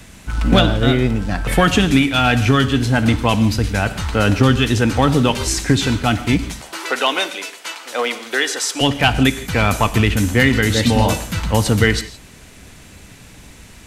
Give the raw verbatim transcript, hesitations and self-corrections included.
Well, uh, naririnig natin. Fortunately, uh, Georgia doesn't have any problems like that. Uh, Georgia is an Orthodox Christian country, predominantly. I mean, there is a small Catholic uh, population, very, very, very small. small. Also very